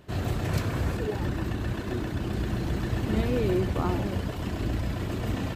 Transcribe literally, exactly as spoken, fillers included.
Hey, wow.